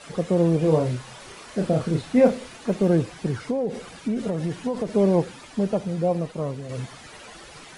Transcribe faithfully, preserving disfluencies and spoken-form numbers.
которое мы желаем. Это о Христе, который пришел, и Рождество, которого мы так недавно праздновали.